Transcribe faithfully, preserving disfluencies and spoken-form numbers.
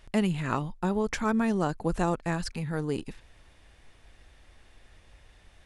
Anyhow, I will try my luck without asking her leave.